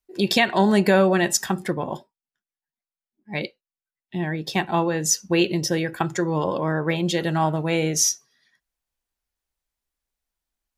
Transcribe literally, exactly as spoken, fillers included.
you can't only go when it's comfortable, right? Or you can't always wait until you're comfortable or arrange it in all the ways.